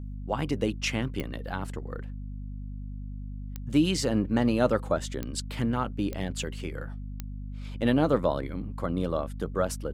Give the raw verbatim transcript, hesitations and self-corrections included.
Why did they champion it afterward? These and many other questions cannot be answered here. In another volume, Kornilov, de Breslet,